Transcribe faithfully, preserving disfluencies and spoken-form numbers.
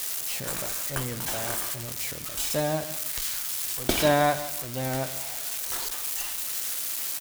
care about any of that. I don't care about that, or that, or that.